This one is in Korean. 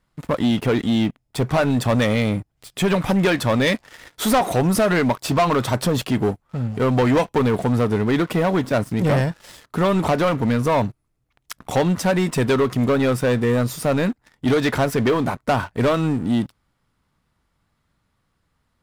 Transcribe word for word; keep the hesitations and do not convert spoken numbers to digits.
이 결, 이 재판 전에 최종 판결 전에 수사 검사를 막 지방으로 좌천시키고 음. 뭐 유학 보내고 검사들을 뭐 이렇게 하고 있지 않습니까? 예. 그런 과정을 보면서 검찰이 제대로 김건희 여사에 대한 수사는 이루어질 가능성이 매우 낮다 이런 이